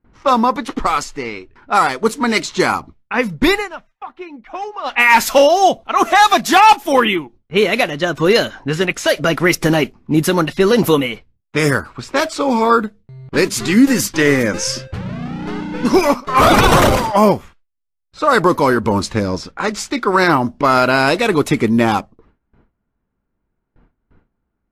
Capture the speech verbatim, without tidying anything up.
Thumb up its prostate. Alright, what's my next job? I've been in a fucking coma, asshole! I don't have a job for you! Hey, I got a job for you. There's an Excite Bike race tonight. Need someone to fill in for me. There, was that so hard? Let's do this dance. Oh, sorry I broke all your bones, Tails. I'd stick around, but uh, I gotta go take a nap.